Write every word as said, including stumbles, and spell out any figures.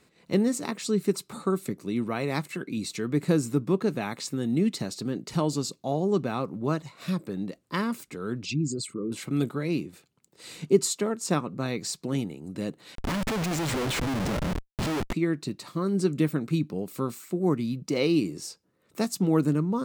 And this actually fits perfectly right after Easter because the book of Acts in the New Testament tells us all about what happened after Jesus rose from the grave. It starts out by explaining that after Jesus rose from the dead, he appeared to tons of different people for forty days. That's more than a month.